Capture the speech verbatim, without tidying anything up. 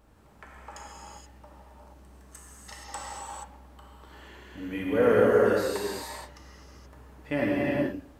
And beware of this pin